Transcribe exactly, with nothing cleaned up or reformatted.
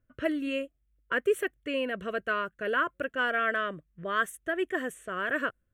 साफल्ये अतिसक्तेन भवता कलाप्रकाराणां वास्तविकः सारः